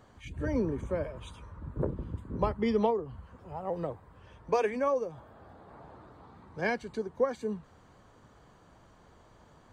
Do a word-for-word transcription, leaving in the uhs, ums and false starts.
extremely fast. Might be the motor, I don't know. But if you know the, the answer to the question,